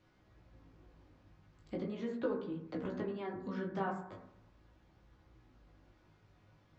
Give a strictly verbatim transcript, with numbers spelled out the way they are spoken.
Это не жестокий, это просто меня уже даст.